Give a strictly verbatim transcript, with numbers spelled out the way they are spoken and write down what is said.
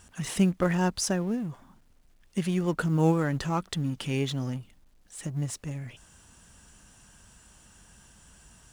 I think perhaps I will, if you will come over and talk to me occasionally, said Miss Barry.